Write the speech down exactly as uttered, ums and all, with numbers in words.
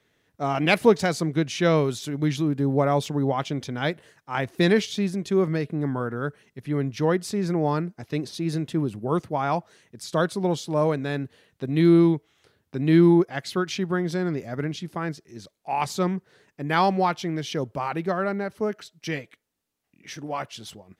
Uh, Netflix has some good shows. So we usually do What Else Are We Watching Tonight? I finished season two of Making a Murderer. If you enjoyed season one, I think season two is worthwhile. It starts a little slow, and then the new the new expert she brings in and the evidence she finds is awesome. And now I'm watching this show Bodyguard on Netflix. Jake, you should watch this one.